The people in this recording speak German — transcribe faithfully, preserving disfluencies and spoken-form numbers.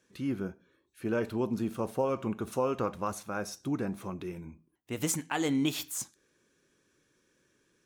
Tive, vielleicht wurden sie verfolgt und gefoltert. Was weißt du denn von denen? Wir wissen alle nichts.